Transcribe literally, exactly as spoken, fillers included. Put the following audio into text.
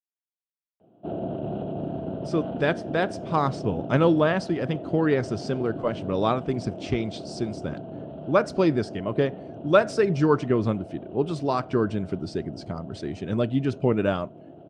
So that's that's possible. I know last week, I think Corey asked a similar question, but a lot of things have changed since then. Let's play this game, okay? Let's say Georgia goes undefeated. We'll just lock Georgia in for the sake of this conversation. And like you just pointed out,